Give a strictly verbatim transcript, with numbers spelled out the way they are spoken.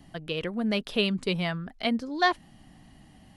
a gator when they came to him and left